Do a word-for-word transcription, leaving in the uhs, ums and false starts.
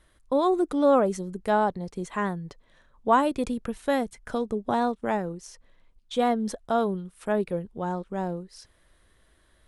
All the glories of the garden at his hand, why did he prefer to cull the wild rose, Jem's own fragrant wild rose?